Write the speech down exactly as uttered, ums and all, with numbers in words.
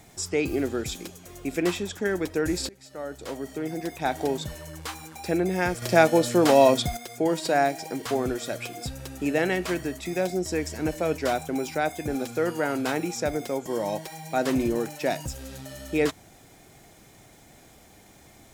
State University. He finished his career with thirty-six starts, over three hundred tackles, ten and a half tackles for loss, four sacks, and four interceptions. He then entered the two thousand six N F L Draft and was drafted in the third round, ninety-seventh overall, by the New York Jets. He has